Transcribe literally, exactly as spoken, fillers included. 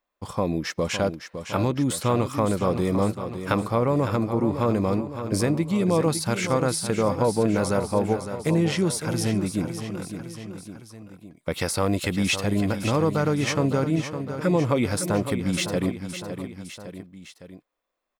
خاموش باشد، اما دوستان و خانواده‌مان، همکاران و همگروهانمان زندگی ما را سرشار از صداها و نظرها و انرژی و سرزندگی می‌کنند. و کسانی که بیشترین معنا را برایشان داریم، همانهایی هستند که بیشترین